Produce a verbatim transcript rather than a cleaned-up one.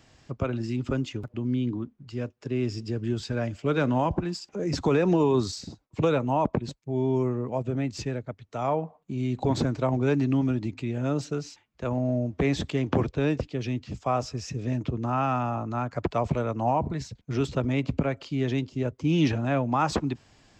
a paralisia infantil. Domingo, dia treze de abril, será em Florianópolis. Escolhemos Florianópolis por, obviamente, ser a capital e concentrar um grande número de crianças. Então, penso que é importante que a gente faça esse evento na, na capital Florianópolis, justamente para que a gente atinja, né, o máximo de